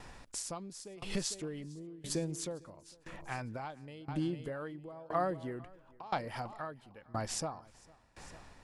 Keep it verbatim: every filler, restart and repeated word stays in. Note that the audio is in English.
Some say history moves in circles, and that may be very well argued. I have argued it myself.